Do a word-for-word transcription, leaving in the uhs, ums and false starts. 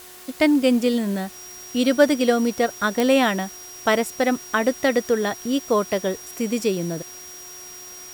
സുൽട്ടൻഗഞ്ചിൽ നിന്ന് ഇരുപത് കിലോമീറ്റർ അകലെയാണ് പരസ്പരം അടുത്തടുത്തുള്ള ഈ കോട്ടകൾ സ്ഥിതി ചെയ്യുന്നത്.